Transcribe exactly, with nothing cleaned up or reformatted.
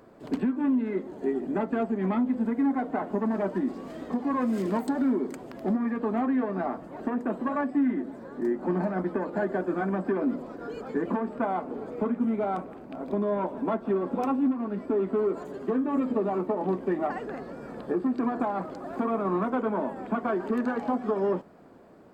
十分に夏休み満喫できなかった子どもたち、心に残る思い出となるような、そうした素晴らしいこの花火と大会となりますように、こうした取り組みがこの町を素晴らしいものにしていく原動力となると思っています。そしてまたコロナの中でも社会経済活動を